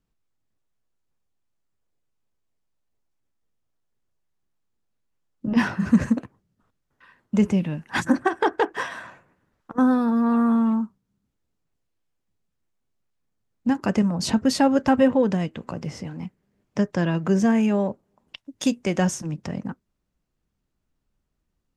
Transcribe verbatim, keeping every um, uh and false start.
出てる。ああ、なんかでも、しゃぶしゃぶ食べ放題とかですよね。だったら具材を切って出すみたいな。